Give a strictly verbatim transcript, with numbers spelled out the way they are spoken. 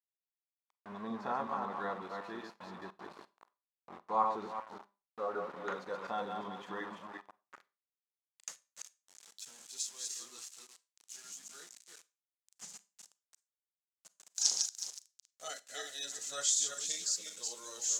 In the meantime, I'm going to grab this case and get this boxes started. You guys got time to do any trading? Just wait for the jersey break here. Alright, here is the fresh steel case and the Gold Rush